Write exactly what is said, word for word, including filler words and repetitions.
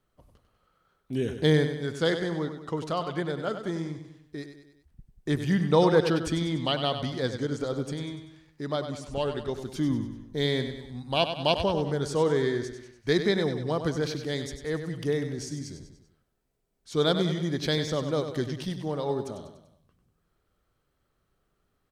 Yeah. And the same thing with Coach Tomlin. Then another thing, it, if you know that your team might not be as good as the other team, it might be smarter to go for two. And my my point with Minnesota is they've been in one possession games every game this season. So that means you need to change something up because you keep going to overtime.